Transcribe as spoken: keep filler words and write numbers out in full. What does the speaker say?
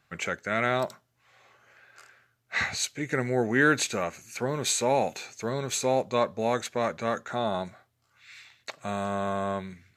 Go check that out. Speaking of more weird stuff, Throne of Salt, throne of salt dot blogspot dot com. Um,